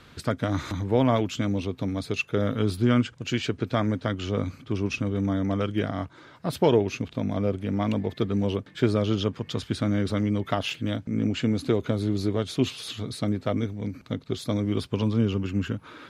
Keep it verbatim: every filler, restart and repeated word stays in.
Jest taka wola ucznia, może tą maseczkę zdjąć. Oczywiście pytamy także, którzy uczniowie mają alergię, a, a sporo uczniów tą alergię ma, no bo wtedy może się zdarzyć, że podczas pisania egzaminu kaszlnie. Nie musimy z tej okazji wzywać służb sanitarnych, bo tak też stanowi rozporządzenie, żebyśmy się